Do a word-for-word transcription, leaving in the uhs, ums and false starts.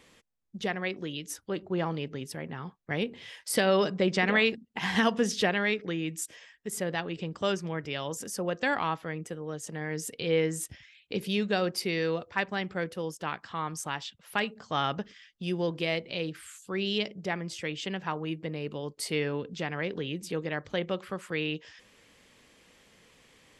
generate leads. Like we all need leads right now, right? So they generate, yeah. help us generate leads so that we can close more deals. So what they're offering to the listeners is if you go to pipelineprotools.com slash fight club, you will get a free demonstration of how we've been able to generate leads. You'll get our playbook for free.